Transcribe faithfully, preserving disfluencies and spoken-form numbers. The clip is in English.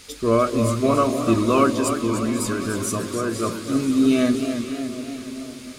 Straw is one of the largest producers and suppliers of Indian